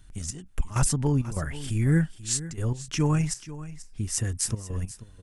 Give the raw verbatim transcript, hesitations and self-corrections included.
Is it possible you are here still, Joyce? He said slowly.